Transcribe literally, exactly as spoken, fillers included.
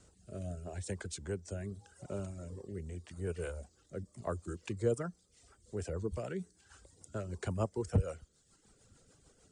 Uh, I think it's a good thing. Uh, we need to get a, a, our group together with everybody, uh, come up with a